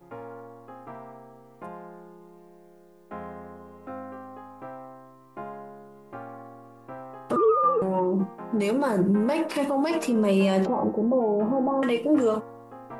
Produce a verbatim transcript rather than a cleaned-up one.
Ờ, nếu mà make hay không make thì mày à, chọn cái màu hai ba đấy cũng được.